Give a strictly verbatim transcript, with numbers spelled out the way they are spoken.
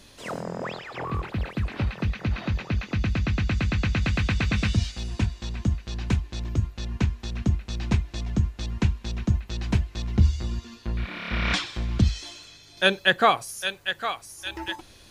En Ecos. En Ecos. En Ecos.